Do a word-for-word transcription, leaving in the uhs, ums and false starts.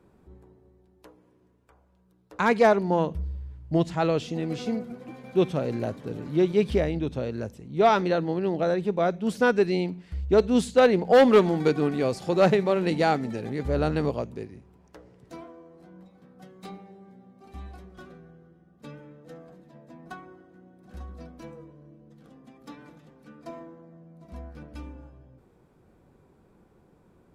اگر ما متلاشی نمیشیم دو تا علت داره، یا یکی از این دو تا علته، یا امیرالمومنین اونقدری که باید دوست نداریم، یا دوست داریم عمرمون به دنیاست، خدا این ما رو نگه می‌داره، میگه فعلا نمیخواد بری.